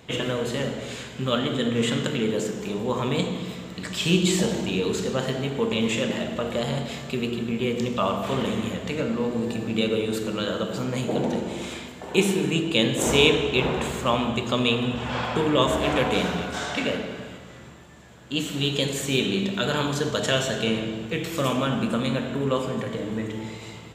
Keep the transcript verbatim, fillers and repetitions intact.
है उसे knowledge generation तक ले जा सकती है, वो हमें खींच सकती है, उसके पास इतनी पोटेंशियल है। पर क्या है कि विकीपीडिया इतनी पावरफुल नहीं है, ठीक है। लोग विकीपीडिया का यूज़ करना ज़्यादा पसंद नहीं करते। If we can save it from becoming tool of entertainment, ठीक है। If we can save it, अगर हम उसे बचा सकें, it from becoming a tool of entertainment,